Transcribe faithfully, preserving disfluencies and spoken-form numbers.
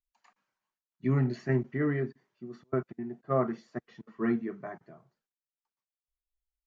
During the same period he was working in the Kurdish section of Radio Baghdad.